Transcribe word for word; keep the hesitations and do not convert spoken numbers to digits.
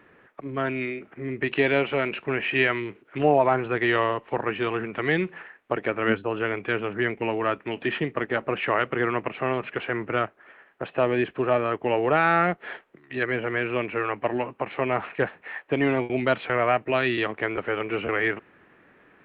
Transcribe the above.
Amb en, en Piqueras ens coneixíem molt abans de que jo fos regidor de l'Ajuntament, perquè a través dels geganters doncs, havíem col·laborat moltíssim, perquè, per això, eh, perquè era una persona doncs, que sempre estava disposada a col·laborar i a més a més doncs, era una persona que tenia una conversa agradable i el que hem de fer doncs, és agrair